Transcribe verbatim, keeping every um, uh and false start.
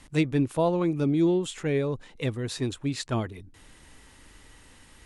They've been following the mule's trail ever since we started.